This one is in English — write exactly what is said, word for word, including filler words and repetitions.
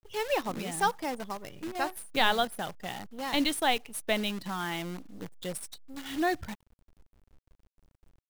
It can be a hobby. Yeah. Self-care is a hobby. Yeah. That's, yeah, I love self-care. Yeah. And just like spending time with just no pressure.